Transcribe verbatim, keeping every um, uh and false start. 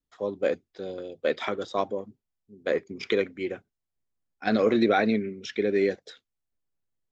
الأطفال بقت بقت حاجة صعبة، بقت مشكلة كبيرة. أنا already باعاني من المشكلة ديّة.